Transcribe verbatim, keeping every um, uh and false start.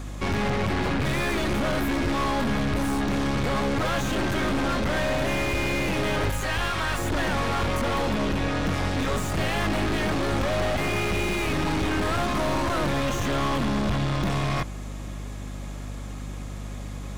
million perfect moments go rushing through my brain. Every time I smell October, you're standing in the rain. When you look over your shoulder,